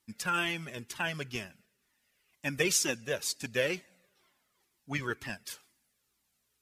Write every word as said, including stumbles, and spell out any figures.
time and time again. And they said this, today, we repent.